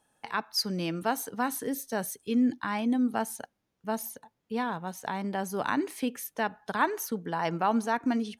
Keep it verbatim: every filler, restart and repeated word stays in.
abzunehmen. Was, was ist das in einem, was, was, ja, was einen da so anfixt, da dran zu bleiben? Warum sagt man nicht, ich